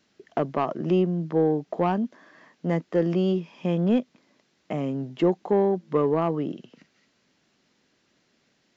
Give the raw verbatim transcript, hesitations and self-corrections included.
about Lim Biow Chuan, Natalie Hennedige, and Djoko Wibisono.